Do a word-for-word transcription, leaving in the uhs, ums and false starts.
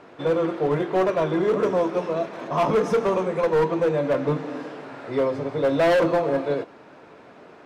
എല്ലാവരും ഒരു കോഴിക്കോടൻ അലുവയോട് നോക്കുന്ന ആവേശത്തോടെ നിങ്ങളെ നോക്കുന്നത് ഞാൻ കണ്ടു. ഈ അവസരത്തിൽ എല്ലാവർക്കും എൻ്റെ